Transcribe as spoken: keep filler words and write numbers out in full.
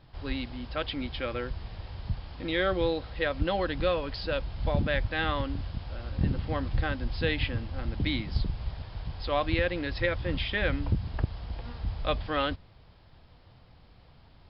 be touching each other, and the air will have nowhere to go except fall back down uh, in the form of condensation on the bees. So I'll be adding this half inch shim up front.